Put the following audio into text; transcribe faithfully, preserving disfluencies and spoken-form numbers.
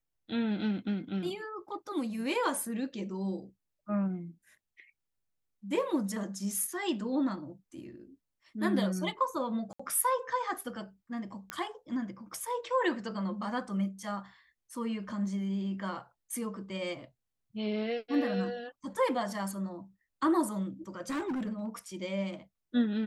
うんうんうんうん。っていうことも言えはするけど、うん。でもじゃあ実際どうなのっていう。なんだろう、それこそもう国際開発とか、なんで国会、なんで国際協力とかの場だとめっちゃそういう感じが強くて、へなんだろうな、え。例えばじゃあそのアマゾンとかジャングルの奥地で、うん